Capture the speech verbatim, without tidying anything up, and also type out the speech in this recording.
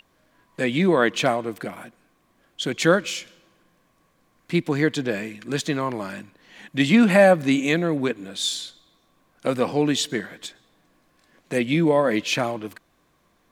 that you are a child of God. So church, people here today, listening online, do you have the inner witness of the Holy Spirit that you are a child of God?